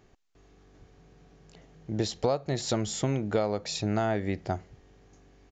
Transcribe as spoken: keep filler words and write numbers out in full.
бесплатный samsung galaxy на авито